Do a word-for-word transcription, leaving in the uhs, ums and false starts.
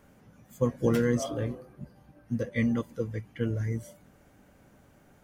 For polarized light, the end of the vector lies